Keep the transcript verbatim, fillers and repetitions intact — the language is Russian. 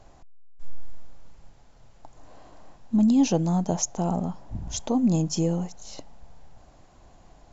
мне жена достала что мне делать